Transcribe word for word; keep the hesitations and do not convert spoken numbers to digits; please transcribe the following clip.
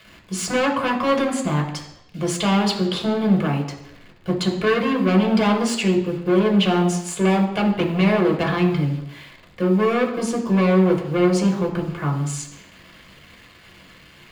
The snow crackled and snapped, the stars were keen and bright, but to Bertie running down the street with William John's sled thumping merrily behind him, the world was aglow with rosy hope and promise.